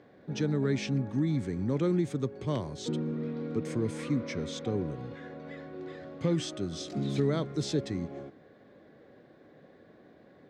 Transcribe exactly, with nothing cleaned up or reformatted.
Generation grieving not only for the past, but for a future stolen. Posters throughout the city